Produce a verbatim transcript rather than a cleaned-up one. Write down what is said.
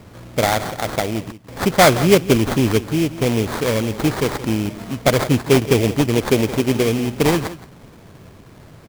traz a saúde. Se fazia pelo SUS aqui, temos é, notícias que parece que foi interrompido no seu motivo em dois mil e treze.